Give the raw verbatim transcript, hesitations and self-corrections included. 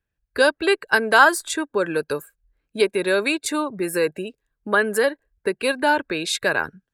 قٲپلِک انداز چھُ پُر لُطُف، ییٚتہِ رٲوی چھُ بِذٲتی، منظر تہٕ کِردار پیش کران۔